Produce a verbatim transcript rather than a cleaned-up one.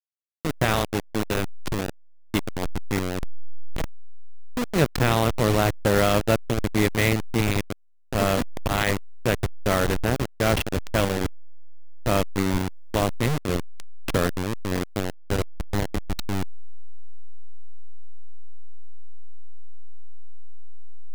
challenges for them to keep them on the field. Speaking of talent or lack thereof, that's going to be a main theme of my second start, and that is Joshua Kelly of the Los Angeles Chargers.